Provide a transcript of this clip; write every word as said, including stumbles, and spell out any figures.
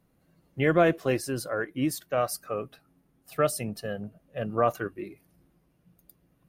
Nearby places are East Goscote, Thrussington and Rotherby.